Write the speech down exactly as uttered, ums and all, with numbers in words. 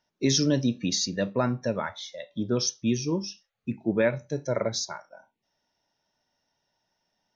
És un edifici de planta baixa i dos pisos i coberta terrassada.